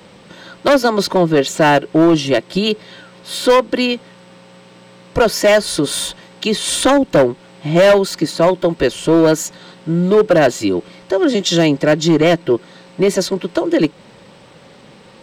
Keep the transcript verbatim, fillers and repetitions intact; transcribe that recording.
Nós vamos conversar hoje aqui sobre processos que soltam réus, que soltam pessoas no Brasil. Então a gente já entrar direto nesse assunto tão delicado.